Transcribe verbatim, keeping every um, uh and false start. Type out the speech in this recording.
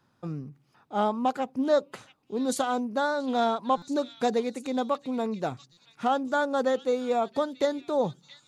uh, makapnek uno saan da nga mapnek kadagiti kinabaknang da. Handa nga dati uh, kontento